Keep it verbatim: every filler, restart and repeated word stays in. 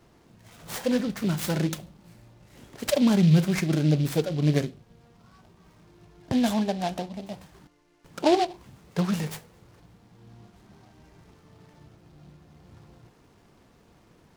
ሰነዶቹን አሰርቁ ተጨማሪ መቶ ሺህ ብር እንደሚሰጠው ነገር እና አሁን ለምን አልደውልለት ጥሩ ነው ደውልለት